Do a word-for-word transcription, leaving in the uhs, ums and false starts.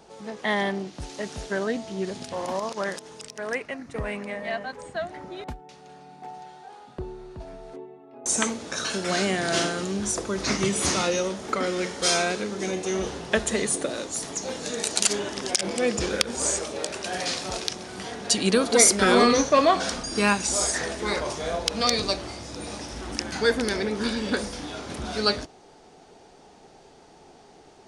and it's really beautiful. We're really enjoying it. Yeah, that's so cute. Some clams, Portuguese style garlic bread. We're gonna do a taste test. How do I do this? Do you eat it with the Wait, spoon? No, yes. Wait, no, you like. Wait for me, I'm eating garlic bread. You like.